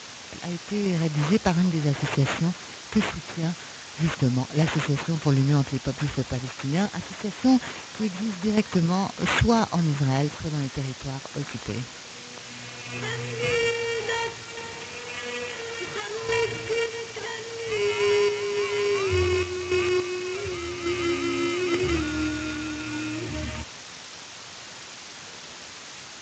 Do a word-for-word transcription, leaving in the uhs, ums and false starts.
a été réalisé par une des associations qui soutient justement l'Association pour l'Union entre les peuples palestiniens, association qui existe directement soit en Israël, soit dans les territoires occupés.